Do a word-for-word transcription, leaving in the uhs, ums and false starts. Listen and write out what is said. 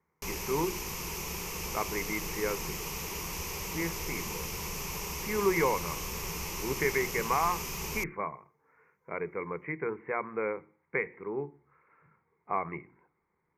Iisus l-a privit și i-a zis: ești Simon, fiul lui Iona, tu te vei chema Chifa, care tălmăcit înseamnă Petru. Amin.